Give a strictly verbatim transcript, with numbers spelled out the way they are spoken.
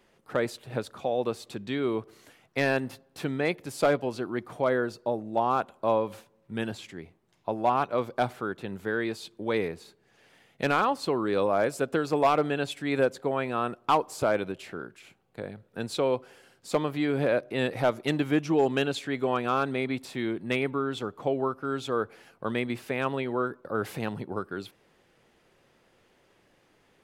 Christ has called us to do. And to make disciples, it requires a lot of ministry, a lot of effort in various ways. And I also realize that there's a lot of ministry that's going on outside of the church, okay? And so some of you ha- have individual ministry going on, maybe to neighbors or coworkers or or maybe family work or family workers.